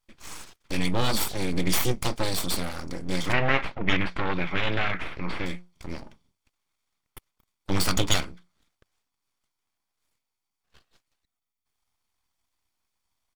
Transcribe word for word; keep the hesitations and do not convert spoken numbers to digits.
derivados eh, de distintas, pues, o sea, de, de Relax, vienes todo de Relax, no sé, como, ¿cómo está tu plan?